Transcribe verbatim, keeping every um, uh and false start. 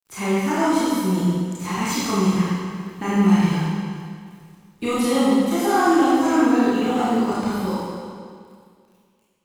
잘 살아오셨으니 잘하실 겁니다. 라는 말이야. 요즘 최사랑이라는 사람을 잃어가는 것 같아서